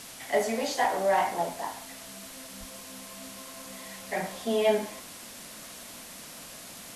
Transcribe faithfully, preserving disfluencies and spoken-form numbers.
As you reach that right leg back. From here,